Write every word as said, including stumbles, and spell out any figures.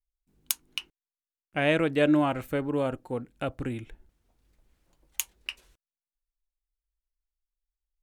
Ahero Januar, Februar kod April.